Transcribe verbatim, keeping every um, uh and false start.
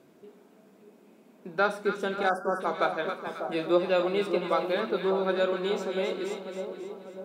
दस क्वेश्चन के आसपास आता है। ये दो हज़ार उन्नीस की हम बात करें तो दो हज़ार उन्नीस में इस